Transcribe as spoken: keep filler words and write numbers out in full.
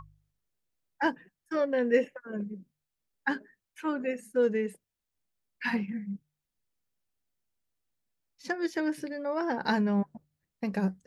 あ、そうなんです、そうなんです。あ、そうです、そうです。はいはい。しゃぶしゃぶするのは、あの、なんか、